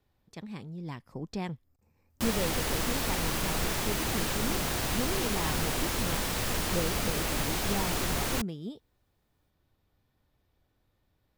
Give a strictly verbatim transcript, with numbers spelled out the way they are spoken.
chẳng hạn như là khẩu trang. Như vậy có thể chúng ta làm ra covid mười chín giống như là một chiếc nhạc để để tự do trong đó có Mỹ.